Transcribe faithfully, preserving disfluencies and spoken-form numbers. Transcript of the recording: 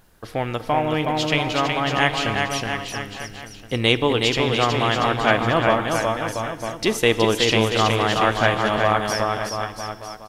Perform the following Exchange Online action. Enable Exchange Online Archive Mailbox. Disable Exchange Online Archive Mailbox.